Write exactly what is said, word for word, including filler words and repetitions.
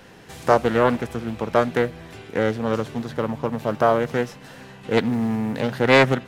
Está peleón, que esto es lo importante, es uno de los puntos que a lo mejor me faltaba a veces. En, en Jerez el,